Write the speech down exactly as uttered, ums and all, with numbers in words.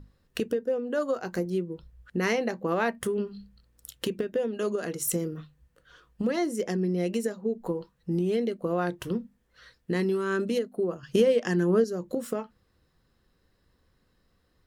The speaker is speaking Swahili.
Kipepeo mdogo akajibu, naenda kwa watu. Kipepeo mdogo alisema, mwezi ameniagiza huko niende kwa watu na niwaambie kuwa yeye ana uwezo wa kufa.